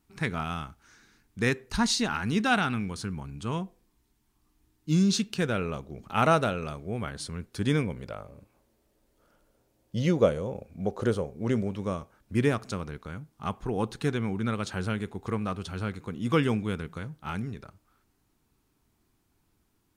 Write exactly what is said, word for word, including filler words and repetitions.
상태가 내 탓이 아니다라는 것을 먼저 인식해달라고, 알아달라고 말씀을 드리는 겁니다. 이유가요. 뭐 그래서 우리 모두가 미래학자가 될까요? 앞으로 어떻게 되면 우리나라가 잘 살겠고 그럼 나도 잘 살겠거니 이걸 연구해야 될까요? 아닙니다.